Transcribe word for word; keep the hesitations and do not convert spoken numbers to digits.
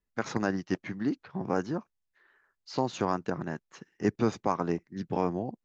personnalités publiques, on va dire, sont sur Internet et peuvent parler librement